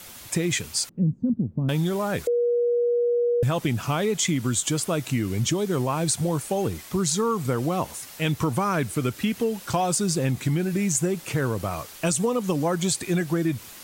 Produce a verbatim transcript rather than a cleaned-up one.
and simplifying your life. Helping high achievers just like you enjoy their lives more fully, preserve their wealth, and provide for the people, causes, and communities they care about. As one of the largest integrated